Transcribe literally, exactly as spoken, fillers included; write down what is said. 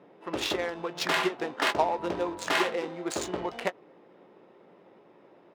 From sharing what you've given, all the notes written, you assume we're kept.